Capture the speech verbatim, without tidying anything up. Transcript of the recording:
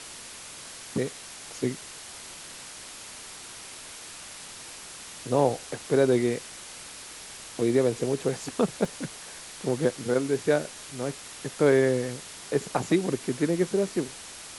Sí, sí. No, espérate que hoy día pensé mucho eso. Como que Real decía, no, es, esto es, es así porque tiene que ser así.